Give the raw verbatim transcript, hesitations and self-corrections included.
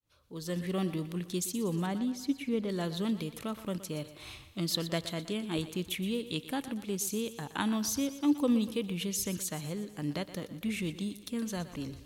aux environs de Boulkessi au Mali, situé dans la zone des trois frontières. Un soldat tchadien a été tué et quatre blessés, a annoncé un communiqué du G cinq Sahel en date du jeudi quinze avril.